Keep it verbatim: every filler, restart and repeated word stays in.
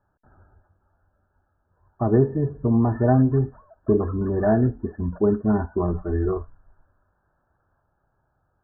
A veces son más grandes que los minerales que se encuentran a su alrededor.